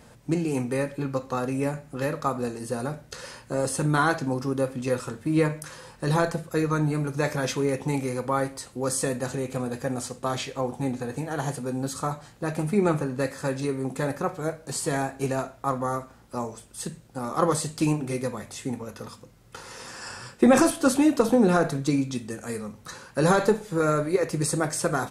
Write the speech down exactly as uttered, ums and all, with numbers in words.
ملي امبير للبطارية غير قابلة للإزالة. السماعات الموجودة في الجهة الخلفية. الهاتف أيضا يملك ذاكرة عشوائية اثنين جيجا بايت، والسعة الداخلية كما ذكرنا ستة عشر أو اثنين وثلاثين على حسب النسخة، لكن في منفذ الذاكرة الخارجية بإمكانك رفع السعة إلى أربعة أو أربعة وستين جيجا بايت. ايش فيني بغيت ألخبط. فيما يخص التصميم، تصميم الهاتف جيد جدا. أيضا الهاتف يأتي بسماك سبعة